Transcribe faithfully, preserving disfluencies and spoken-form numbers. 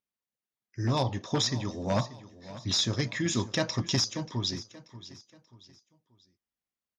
Lors du procès du roi, il se récuse aux quatre questions posées.